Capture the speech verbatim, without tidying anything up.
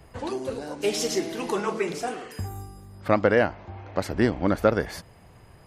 Un truco. Ese es el truco, no pensarlo. Fran Perea, ¿qué pasa, tío? Buenas tardes.